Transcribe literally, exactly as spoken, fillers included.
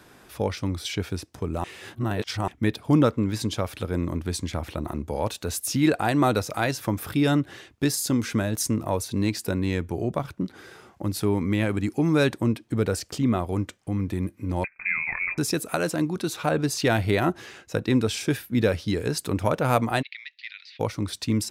Forschungsschiffes Polar mit hunderten Wissenschaftlerinnen und Wissenschaftlern an Bord. Das Ziel: einmal das Eis vom Frieren bis zum Schmelzen aus nächster Nähe beobachten und so mehr über die Umwelt und über das Klima rund um den Nord. Das ist jetzt alles ein gutes halbes Jahr her, seitdem das Schiff wieder hier ist. Und heute haben einige Mitglieder des Forschungsteams